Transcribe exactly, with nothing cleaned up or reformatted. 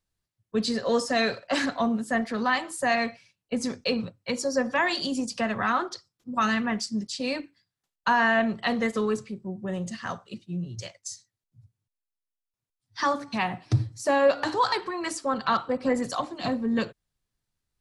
which is also on the central line. So it's, it, it's also very easy to get around. While I mentioned the tube, um, and there's always people willing to help if you need it. Healthcare. So I thought I'd bring this one up because it's often overlooked